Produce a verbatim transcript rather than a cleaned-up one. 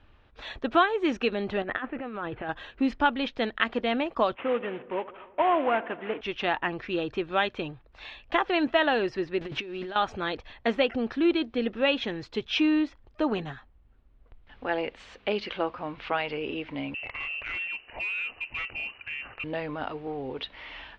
The prize is given to an African writer who's published an academic or children's book or a work of literature and creative writing. Catherine Fellows was with the jury last night as they concluded deliberations to choose the winner. Well, it's eight o'clock on Friday evening. Noma Award.